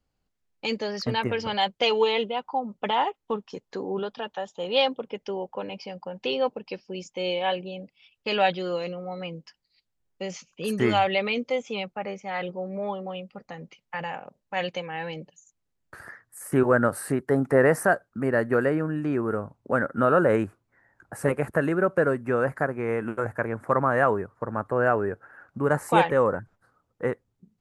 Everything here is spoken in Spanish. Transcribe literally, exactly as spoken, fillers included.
Entonces una Entiendo. persona te vuelve a comprar porque tú lo trataste bien, porque tuvo conexión contigo, porque fuiste alguien que lo ayudó en un momento. Pues Sí. indudablemente sí me parece algo muy, muy importante para, para el tema de ventas. Sí, bueno, si te interesa, mira, yo leí un libro, bueno, no lo leí, sé que está el libro, pero yo descargué, lo descargué en forma de audio, formato de audio. Dura siete ¿Cuál? horas. Eh,